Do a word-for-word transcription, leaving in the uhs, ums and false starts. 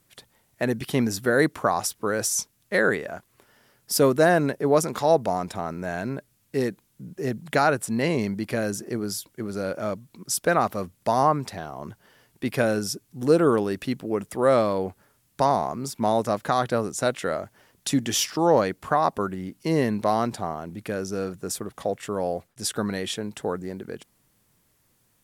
And it became this very prosperous area. So then it wasn't called Bonton then. It it got its name because it was it was a, a spinoff of Bomb Town, because literally people would throw bombs, Molotov cocktails, et cetera, to destroy property in Bonton because of the sort of cultural discrimination toward the individual.